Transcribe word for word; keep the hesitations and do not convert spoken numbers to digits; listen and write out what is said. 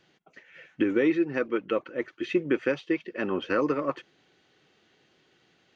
De wijzen hebben dat expliciet bevestigd en ons heldere advies